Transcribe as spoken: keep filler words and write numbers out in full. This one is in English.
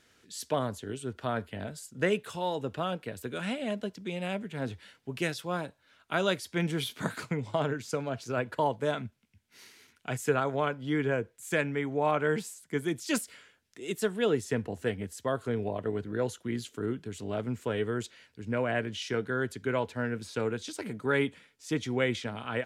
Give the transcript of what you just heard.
sponsors with podcasts. They call the podcast. They go, hey, I'd like to be an advertiser. Well, guess what? I like Spindrift Sparkling Water so much that I called them. I said, I want you to send me waters, because it's just, it's a really simple thing. It's sparkling water with real squeezed fruit. There's eleven flavors. There's no added sugar. It's a good alternative to soda. It's just like a great situation. I,